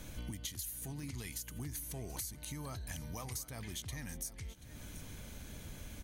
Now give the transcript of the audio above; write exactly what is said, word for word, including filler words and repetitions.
which is fully leased with four secure and well-established tenants,